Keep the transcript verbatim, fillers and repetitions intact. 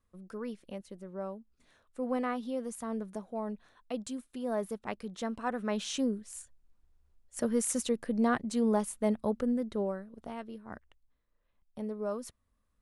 of grief," answered the Roe, "for when I hear the sound of the horn, I do feel as if I could jump out of my shoes." So his sister could not do less than open the door with a heavy heart, and the Rose